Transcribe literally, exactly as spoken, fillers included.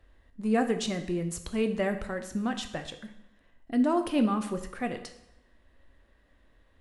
The other champions played their parts much better, and all came off with credit.